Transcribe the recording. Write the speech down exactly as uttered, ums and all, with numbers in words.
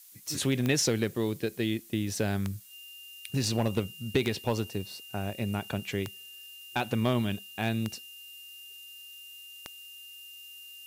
Sweden is so liberal that the, these um, this is one of the biggest positives uh, in that country at the moment. And